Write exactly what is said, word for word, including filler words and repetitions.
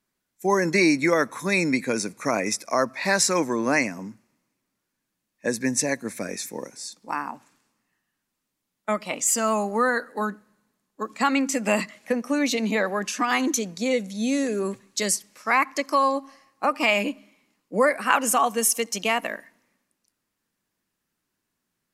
For indeed, you are clean because of Christ. Our Passover lamb has been sacrificed for us. Wow. Okay, so we're we're we're coming to the conclusion here. We're trying to give you just practical, okay, where, how does all this fit together?